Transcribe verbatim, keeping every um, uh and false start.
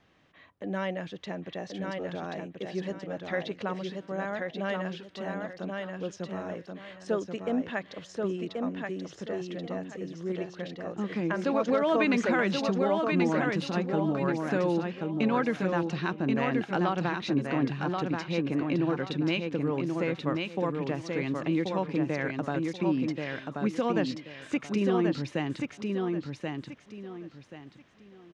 Nine out of ten pedestrians nine will die. If you hit them at thirty kilometres per hour, nine out of ten of them will survive. So the impact of speed on these pedestrian deaths is really critical. Okay, and so we're all being encouraged to walk more and to cycle more. So in order for that to happen, then a lot of action is going to have to be taken in order to make the roads safer for pedestrians. And you're talking there about speed. We saw that sixty-nine percent, sixty-nine percent, sixty-nine percent.